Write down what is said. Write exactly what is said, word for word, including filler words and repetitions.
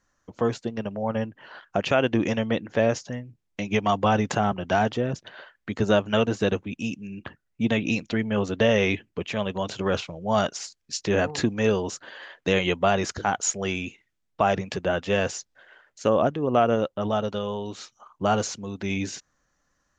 first thing in the morning. I try to do intermittent fasting and give my body time to digest because I've noticed that if we eating, you know, you eating three meals a day, but you're only going to the restaurant once, you still have two meals there and your body's constantly fighting to digest. So I do a lot of a lot of those, a lot of smoothies.